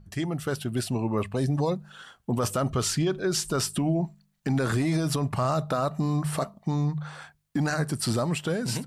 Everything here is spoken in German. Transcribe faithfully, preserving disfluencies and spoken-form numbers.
themenfest, wir wissen, worüber wir sprechen wollen. Und was dann passiert ist, dass du in der Regel so ein paar Daten, Fakten, Inhalte zusammenstellst. Mhm.